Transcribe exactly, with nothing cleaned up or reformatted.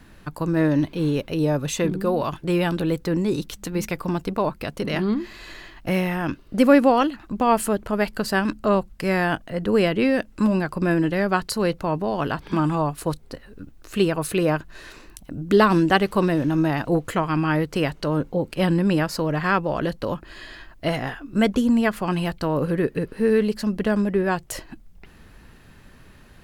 kommun i, i över tjugo mm. år. Det är ju ändå lite unikt. Vi ska komma tillbaka till det. Mm. Eh, det var ju val bara för ett par veckor sedan och eh, då är det ju många kommuner, det har varit så i ett par val att man har fått fler och fler blandade kommuner med oklara majoriteter och, och ännu mer så det här valet då. Eh, med din erfarenhet och hur, du, hur liksom bedömer du att